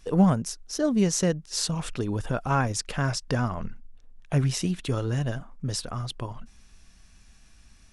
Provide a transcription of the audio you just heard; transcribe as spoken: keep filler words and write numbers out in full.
Once, Sylvia said softly with her eyes cast down, "I received your letter, Mister Osborne."